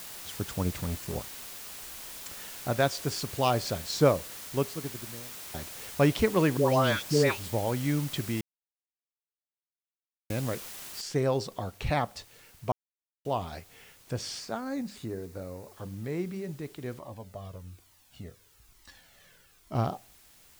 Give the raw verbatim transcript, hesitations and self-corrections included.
It's for twenty twenty-four. Uh, that's the supply side. So let's look at the demand side. Well, you can't really rely on sales volume to be in, right? Sales are capped by supply. The signs here, though, are maybe indicative of a bottom here. Uh,